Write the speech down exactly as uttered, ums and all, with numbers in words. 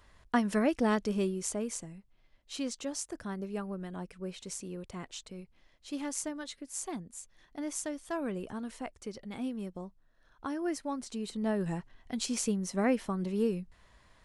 I'm very glad to hear you say so. She is just the kind of young woman I could wish to see you attached to. She has so much good sense, and is so thoroughly unaffected and amiable. I always wanted you to know her, and she seems very fond of you."